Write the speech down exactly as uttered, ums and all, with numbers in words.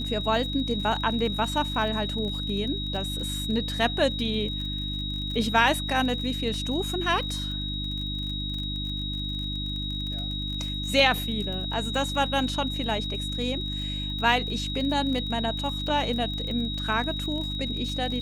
Wir wollten den, an dem Wasserfall halt hochgehen. Das ist eine Treppe, die, ich weiß gar nicht, wie viele Stufen hat. Ja. Sehr viele. Also das war dann schon vielleicht extrem, weil ich bin dann mit meiner Tochter in der, im Tragetuch, bin ich da die